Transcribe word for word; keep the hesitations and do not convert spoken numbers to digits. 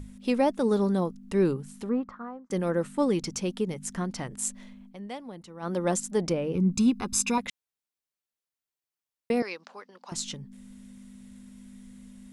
He read the little note through three times in order fully to take in its contents, and then went around the rest of the day in deep abstraction. Very important question.